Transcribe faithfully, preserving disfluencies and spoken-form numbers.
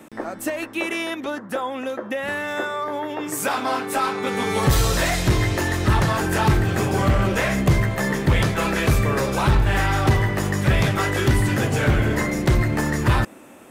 I'll take it in, but don't look down. 'Cause I'm on top of the world, eh? I'm on top of the world, eh? Been waiting on this for a while now, paying my dues to the dirt.